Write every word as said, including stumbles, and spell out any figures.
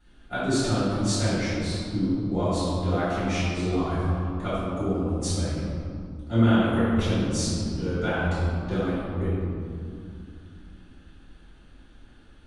At this time, Constantius, who was, when Diocletian was alive, governed Gaul in Spain, a man of great clemency and a bad, died written.